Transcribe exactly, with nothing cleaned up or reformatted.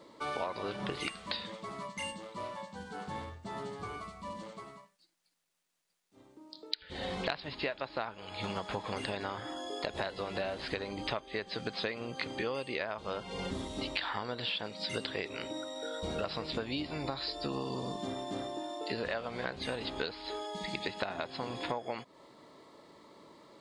Guarda el petit. Lass mich dir etwas sagen, junger Pokémon-Trainer. Der Person, der es gelingt, die Top vier zu bezwingen, gebühre die Ehre, die Karmelisstanz zu betreten. Du hast uns bewiesen, dass du diese Ehre mehr als würdig bist. Begib dich daher zum Forum.